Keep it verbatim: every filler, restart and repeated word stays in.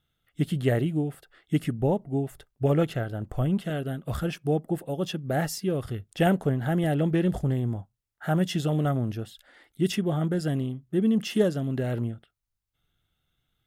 یکی گری گفت، یکی باب گفت، بالا کردن پایین کردن، آخرش باب گفت آقا چه بحثی آخه، جمع کنین همین الان بریم خونه ما، همه چیزامون هم اونجاست، یه چی با هم بزنیم ببینیم چی ازمون در میاد.